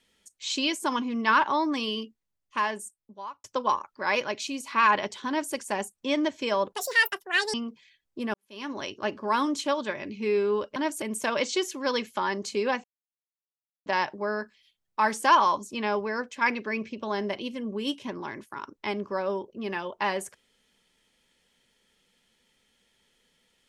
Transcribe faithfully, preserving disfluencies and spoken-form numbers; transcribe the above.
she is someone who not only has walked the walk, right? Like she's had a ton of success in the field, but she has a thriving, you know, family, like grown children who, and so it's just really fun too. I think that we're ourselves, you know, we're trying to bring people in that even we can learn from and grow, you know, as